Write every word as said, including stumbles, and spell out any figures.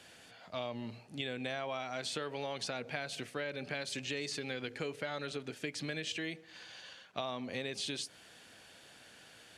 Um, you know, now I, I serve alongside Pastor Fred and Pastor Jason. They're the co-founders of the Fix Ministry. Um, and it's just,